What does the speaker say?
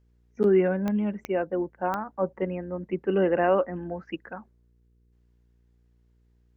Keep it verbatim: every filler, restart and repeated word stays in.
Estudió en la Universidad de Utah, obteniendo un título de grado en música.